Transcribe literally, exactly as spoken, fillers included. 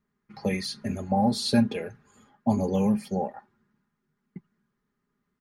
place in the mall's center on the lower floor.